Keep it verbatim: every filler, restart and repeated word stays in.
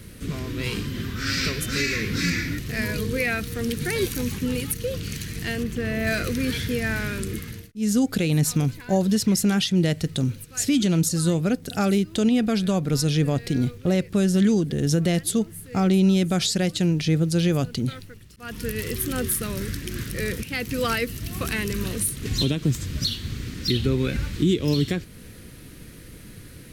Norway, Tolstoy Day. Uh, we are from Ukraine, from Khmelnytski, and uh, we here... Iz Ukrajine smo. Ovde smo sa našim detetom. Sviđa nam se Zovrt, ali to nije baš dobro za životinje. Lepo je za ljude, za decu, ali nije baš srećan život za životinje. But it's not so happy life for animals. Odakle ste? Iz Doboja. I ovi kako?